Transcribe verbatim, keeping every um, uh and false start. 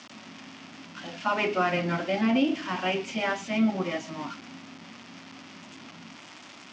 Alfabetoaren ordenari jarraitzea zen gure asmoa.